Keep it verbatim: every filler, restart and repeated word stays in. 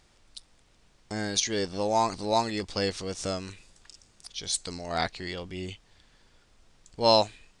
And it's really the long the longer you play with them, just the more accurate you'll be. Well,